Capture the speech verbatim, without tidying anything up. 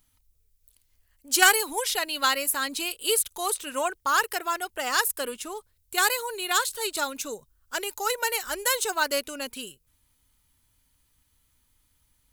જ્યારે હું શનિવારે સાંજે ઈસ્ટ કોસ્ટ રોડ પાર કરવાનો પ્રયાસ કરું છું ત્યારે હું નિરાશ થઈ જાઉં છું અને કોઈ મને અંદર જવા દેતું નથી.